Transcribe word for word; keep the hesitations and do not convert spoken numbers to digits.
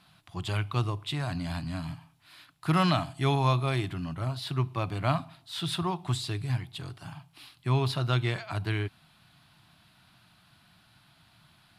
보잘것없지 아니하냐. 그러나 여호와가 이르노라 스룹바벨아 스스로 굳세게 할지어다. 여호사닥의 아들